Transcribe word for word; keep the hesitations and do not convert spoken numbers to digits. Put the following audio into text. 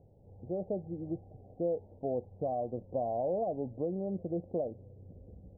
If I said that you wish to search for the Child of Baal, I will bring them to this place.